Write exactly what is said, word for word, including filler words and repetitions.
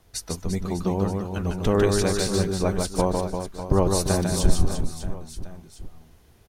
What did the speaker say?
Of Mickledore, a notorious excellent black spot, broad standards.